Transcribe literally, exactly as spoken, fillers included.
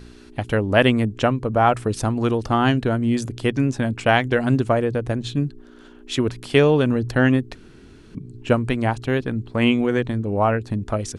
After letting it jump about for some little time to amuse the kittens and attract their undivided attention, she would kill and return it, jumping after it and playing with it in the water to entice it.